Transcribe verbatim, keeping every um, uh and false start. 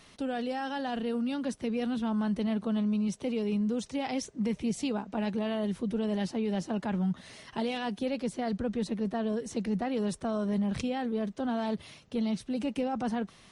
Aliaga, la reunión que este viernes va a mantener con el Ministerio de Industria es decisiva para aclarar el futuro de las ayudas al carbón. Aliaga quiere que sea el propio secretario, secretario de Estado de Energía, Alberto Nadal, quien le explique qué va a pasar